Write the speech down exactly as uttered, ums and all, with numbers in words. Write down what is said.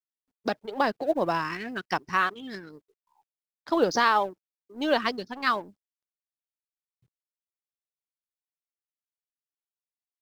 Bật những bài cũ của bà ấy là cảm thán là không hiểu sao như là hai người khác nhau.